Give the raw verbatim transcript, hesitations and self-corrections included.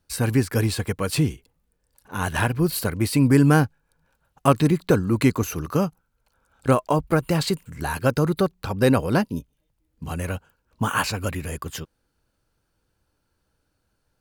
Service गरिसकेपछि आधारभूत servicing बिलमा अतिरिक्त लुकेको शुल्क र अप्रत्याशित लागतहरू त थप्दैन होला नि भनेर म आशा गरिरहेको छु।